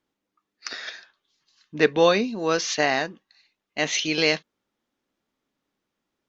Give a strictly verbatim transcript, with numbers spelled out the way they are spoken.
The boy was sad as he left.